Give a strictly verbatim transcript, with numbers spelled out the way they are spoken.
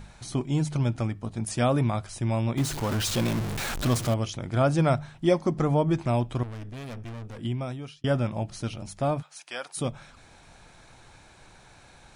su instrumentalni potencijali maksimalno iskorišćeni. Trostavочna je građena, iako je prvobitna autorova ideja bila da ima još jedan opsežan stav, scherzo,